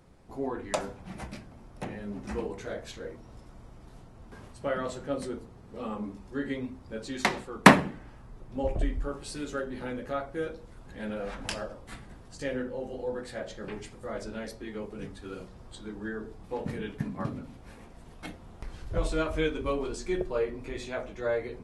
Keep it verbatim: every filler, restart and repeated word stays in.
cord here, and the boat will track straight. Spire also comes with um, rigging that's useful for multi-purposes right behind the cockpit, and uh, our standard oval Orbix hatch cover, which provides a nice big opening to the to the rear bulkheaded compartment. I also outfitted the boat with a skid plate in case you have to drag it